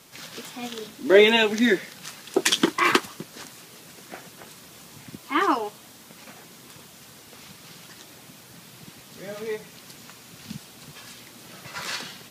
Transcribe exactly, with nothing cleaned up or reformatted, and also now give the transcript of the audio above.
It's heavy. Bring it over here. Ow. Ow. Bring it over here.